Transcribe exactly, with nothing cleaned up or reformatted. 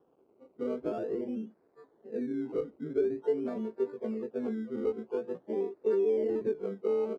Nota el el el el